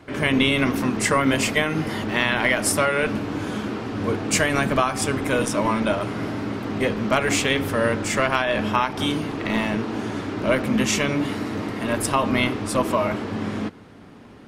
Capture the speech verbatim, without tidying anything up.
Crandine, I'm from Troy, Michigan, and I got started with training like a boxer because I wanted to get in better shape for Troy High hockey and better condition, and it's helped me so far.